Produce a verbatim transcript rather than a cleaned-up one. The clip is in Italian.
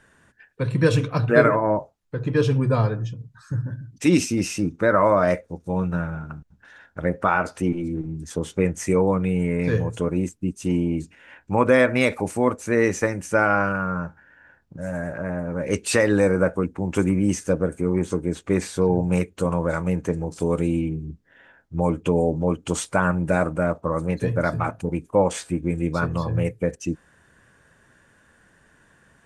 Per chi piace, ah, per, però per chi piace guidare, diciamo. sì, sì, sì, però ecco, con eh, reparti, sospensioni Sì, motoristici moderni, ecco, forse senza eh, eh, eccellere da quel punto di vista, perché ho visto che sì, spesso mettono veramente motori molto, molto standard, eh, probabilmente sì, per sì, abbattere i costi, quindi sì, vanno a sì. metterci